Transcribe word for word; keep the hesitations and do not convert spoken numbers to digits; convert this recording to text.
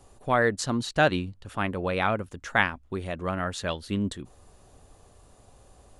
required some study to find a way out of the trap we had run ourselves into.